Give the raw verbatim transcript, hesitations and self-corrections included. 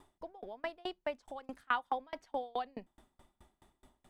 ก็บอกว่าไม่ได้ไปชนเขาเขามาชน